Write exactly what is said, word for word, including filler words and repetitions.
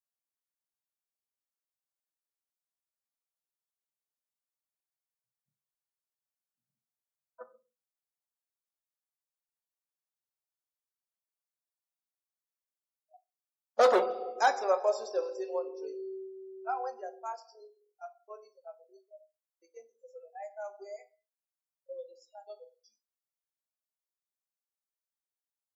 Okay, Acts of Apostles seventeen, one to three. Now when they had passed through bodies of Apollonia, they came to Thessalonica, where there was a synagogue of the Jews.